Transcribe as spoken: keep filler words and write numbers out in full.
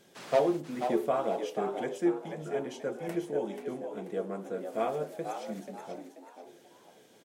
Tausendliche Fahrradstellplätze bieten eine stabile Vorrichtung, an der man sein Fahrrad festschließen kann.